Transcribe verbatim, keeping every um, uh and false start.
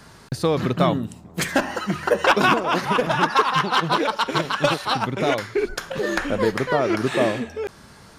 Pessoa brutal. Brutal. É bem brutal, é brutal.